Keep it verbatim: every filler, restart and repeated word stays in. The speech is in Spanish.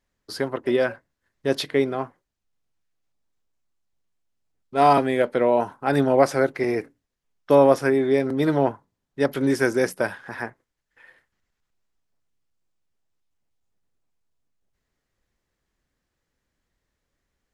opción porque ya, ya chequé y no. No, amiga, pero ánimo, vas a ver que todo va a salir bien. Mínimo, ya aprendiste de esta.